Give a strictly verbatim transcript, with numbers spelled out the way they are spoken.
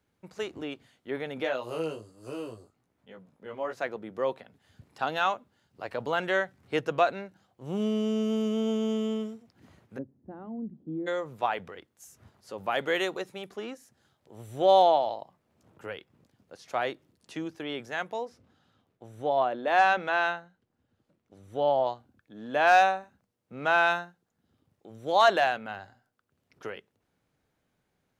completely, you're going to get a, your, your motorcycle will be broken. Tongue out, like a blender, hit the button. The sound here vibrates. So vibrate it with me, please. Va. Great. Let's try two, three examples. Zalama, zalama, zalama. Great.